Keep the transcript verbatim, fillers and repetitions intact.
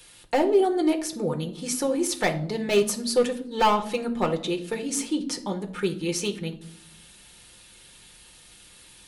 Only on the next morning he saw his friend and made some sort of laughing apology for his heat on the previous evening.